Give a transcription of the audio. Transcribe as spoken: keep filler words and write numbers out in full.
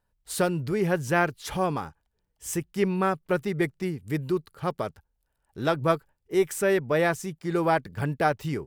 सन् दुई हजार छमा सिक्किममा प्रतिव्यक्ति विद्युत खपत लगभग एक सय बयासी किलोवाट घन्टा थियो।